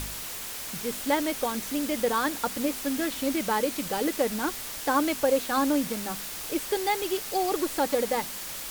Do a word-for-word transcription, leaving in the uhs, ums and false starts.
जिसलै में कौंसलिंग दे दुरान अपने संघर्शें दे बारे च गल्ल करनां तां में परेशान होई जन्नां। इस कन्नै मिगी होर गुस्सा चढ़दा ऐ।